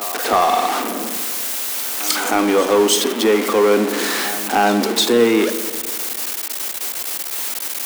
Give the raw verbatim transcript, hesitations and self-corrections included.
I'm your host, Jay Curran, and today